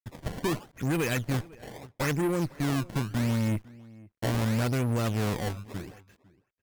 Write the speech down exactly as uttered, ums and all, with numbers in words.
really, I just, everyone seems to be on another level of grief.